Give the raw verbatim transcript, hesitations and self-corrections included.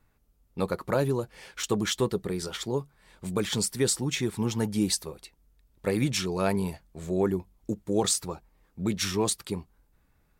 Но, как правило, чтобы что-то произошло, в большинстве случаев нужно действовать, проявить желание, волю, упорство, быть жестким.